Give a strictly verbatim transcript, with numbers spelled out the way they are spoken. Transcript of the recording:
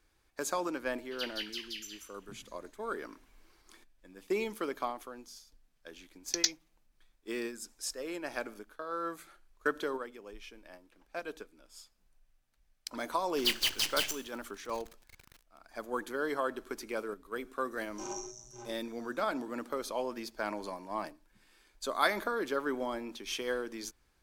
has held an event here in our newly refurbished auditorium. And the theme for the conference, as you can see, is staying ahead of the curve, crypto regulation, and competitiveness. My colleagues, especially Jennifer Schulp, uh, have worked very hard to put together a great program, and when we're done, we're going to post all of these panels online. So I encourage everyone to share these